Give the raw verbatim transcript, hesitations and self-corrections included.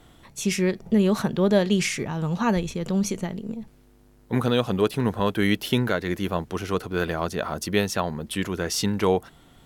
其实那有很多的历史啊文化的一些东西在里面。我们可能有很多听众朋友对于 Tingga 这个地方不是说特别的了解哈，即便像我们居住在新州，